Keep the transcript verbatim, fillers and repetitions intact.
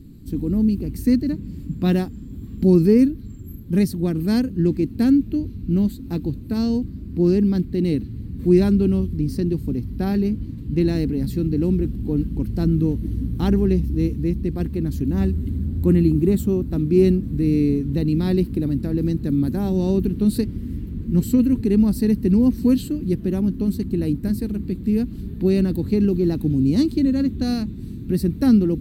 económica, etcétera, para poder resguardar lo que tanto nos ha costado poder mantener, cuidándonos de incendios forestales, de la depredación del hombre, con, cortando árboles de, de este parque nacional, con el ingreso también de, de animales que lamentablemente han matado a otros. Entonces, nosotros queremos hacer este nuevo esfuerzo y esperamos entonces que las instancias respectivas puedan acoger lo que la comunidad en general está presentando, lo